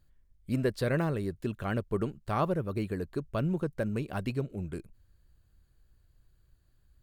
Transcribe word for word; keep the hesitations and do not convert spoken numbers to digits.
இந்தச் சரணாலயத்தில் காணப்படும் தாவர வகைகளுக்குப் பன்முகத்தன்மை அதிகம் உண்டு.